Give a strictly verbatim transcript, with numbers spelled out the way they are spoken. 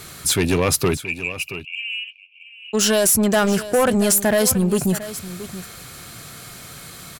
свои дела стоит. Свои дела стоит. Уже с недавних пор не стараюсь не быть ни в